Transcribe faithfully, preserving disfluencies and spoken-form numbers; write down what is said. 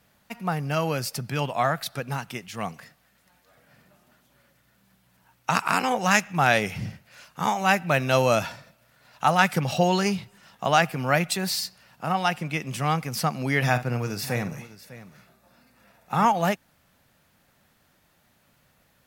like my Noahs to build arks but not get drunk. I, I don't like my, I don't like my Noah. I like him holy. I like him righteous. I don't like him getting drunk and something weird happening with his family. I don't like